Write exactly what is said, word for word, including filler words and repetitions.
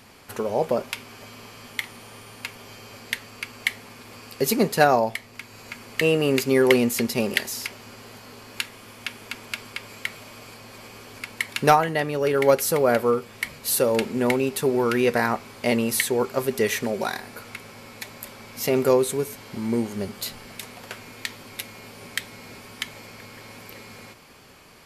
after all, but as you can tell, aiming is nearly instantaneous. Not an emulator whatsoever, so no need to worry about any sort of additional lag. Same goes with movement.